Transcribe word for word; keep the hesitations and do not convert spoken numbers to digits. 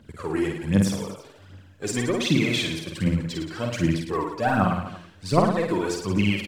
the Korean Peninsula. As negotiations between the two countries broke down, Tsar Nicholas believed